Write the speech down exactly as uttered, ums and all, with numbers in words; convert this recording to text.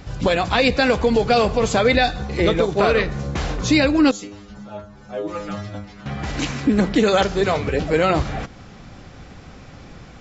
Bueno, ahí están los convocados por Sabela. Eh, ¿No te los jugadores... Sí, algunos sí. Ah, algunos no. No quiero darte nombres, pero no.